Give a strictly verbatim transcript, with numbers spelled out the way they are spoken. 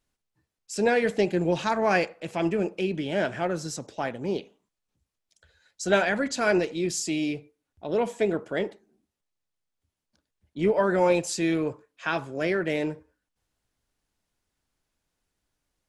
So now you're thinking, well, how do I, if I'm doing A B M, how does this apply to me? So now every time that you see a little fingerprint, you are going to have layered in